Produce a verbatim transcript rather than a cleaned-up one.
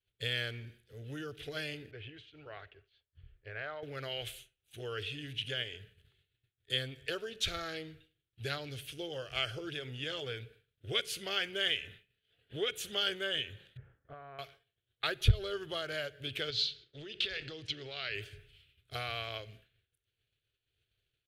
and we were playing the Houston Rockets, and Al went off for a huge game. And every time down the floor, I heard him yelling, "What's my name? What's my name?" Uh, I tell everybody that because we can't go through life um,